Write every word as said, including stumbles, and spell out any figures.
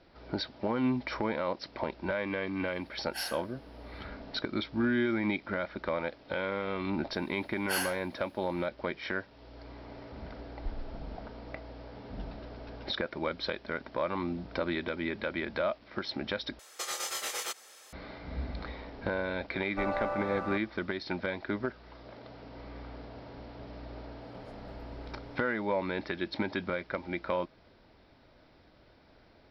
this one troy ounce zero point nine nine nine percent silver. It's got this really neat graphic on it. Um, it's an Incan or Mayan temple, I'm not quite sure. It's got the website there at the bottom, w w w dot first majestic. Uh, Canadian company, I believe. They're based in Vancouver. Very well minted. It's minted by a company called